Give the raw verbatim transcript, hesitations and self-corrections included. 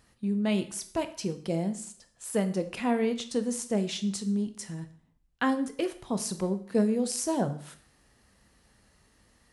You may expect your guest, send a carriage to the station to meet her, and if possible, go yourself.